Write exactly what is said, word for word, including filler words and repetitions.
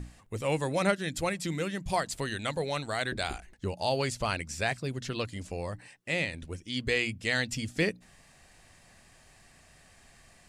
With over one hundred twenty-two million parts for your number one ride or die, you'll always find exactly what you're looking for. And with eBay Guarantee Fit,